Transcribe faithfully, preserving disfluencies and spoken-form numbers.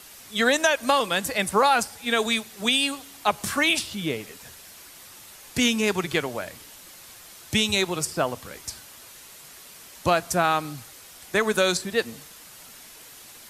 you're in that moment, and for us, you know, we, we appreciated being able to get away, being able to celebrate. But um, there were those who didn't.